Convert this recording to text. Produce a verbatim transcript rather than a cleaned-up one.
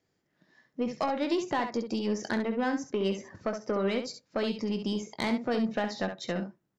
We've already started to use underground space for storage, for utilities, and for infrastructure.